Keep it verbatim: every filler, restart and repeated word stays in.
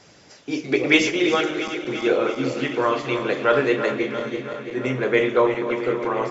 It, basically, you want to uh, easily pronounce name, like rather than like the name like very long, difficult to pronounce.